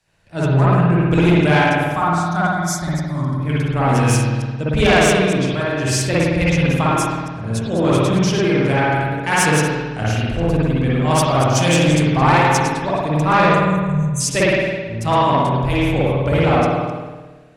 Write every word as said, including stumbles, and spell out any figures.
As one hundred billion rand of funds currently spent on enterprises, the P I C, which manages state pension funds and has almost two trillion rand in assets, has reportedly been asked by the Treasury to buy its entire stake in Telkom to pay for a bailout.